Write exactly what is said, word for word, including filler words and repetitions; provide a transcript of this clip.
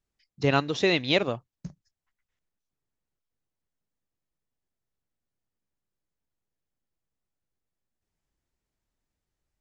llenándose de mierda.